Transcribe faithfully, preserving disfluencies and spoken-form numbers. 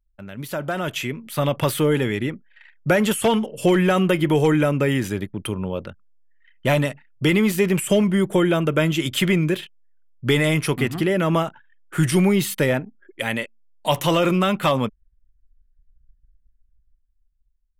Misal ben açayım, sana pası öyle vereyim. Bence son Hollanda gibi Hollanda'yı izledik bu turnuvada. Yani benim izlediğim son büyük Hollanda bence iki bindir. Beni en çok etkileyen, hı hı. ama hücumu isteyen, yani atalarından kalma